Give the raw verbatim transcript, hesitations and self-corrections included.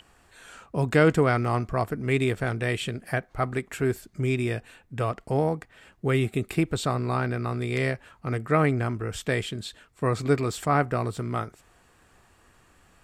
Or go to our nonprofit media foundation at public truth media dot org, where you can keep us online and on the air on a growing number of stations for as little as five dollars a month.